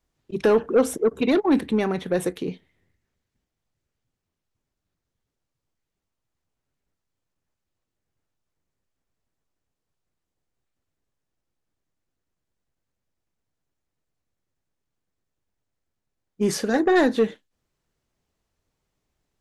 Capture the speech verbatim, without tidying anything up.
Então, eu, eu queria muito que minha mãe estivesse aqui. Isso é verdade.